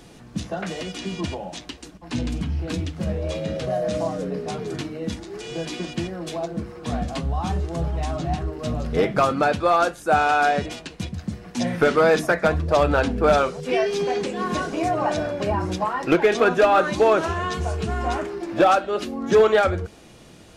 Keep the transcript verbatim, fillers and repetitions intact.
Sunday, Super Bowl. Taking shape in the center part of the country is the severe weather threat. A live look now at Amarillo. Here comes my broadside. February second, two thousand twelve. We are expecting severe weather. We have live. Looking for George Bush. George Bush Junior